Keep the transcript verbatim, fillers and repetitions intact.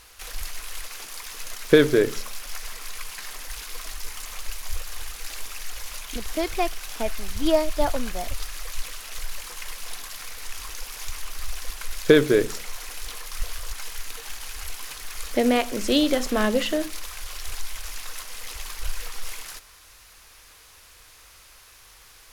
Filplex. Mit Filplex helfen wir der Umwelt. Filplex. Bemerken Sie das Magische?